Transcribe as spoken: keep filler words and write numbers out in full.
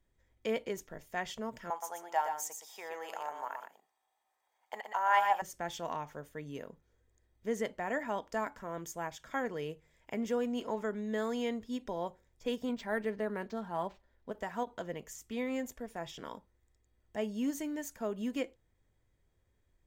It is professional counseling done securely online. And I have a special offer for you. Visit betterhelp.com slash Carly and join the over a million people taking charge of their mental health with the help of an experienced professional. By using this code, you get